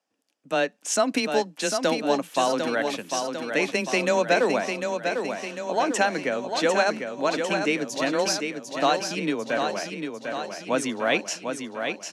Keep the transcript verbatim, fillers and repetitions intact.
But some people but just some don't want to follow directions. Follow directions. They think they know a better way. They know a better way. A long time ago, Joab, one of King David's generals, thought he knew a better way. Was he right? Was he right?